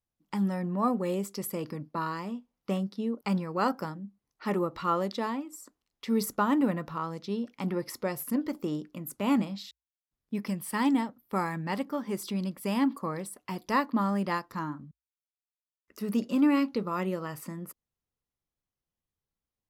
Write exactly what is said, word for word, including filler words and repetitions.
and learn more ways to say goodbye, thank you, and you're welcome, how to apologize, to respond to an apology, and to express sympathy in Spanish, you can sign up for our Medical History and Exam course at doc molly dot com. Through the interactive audio lessons,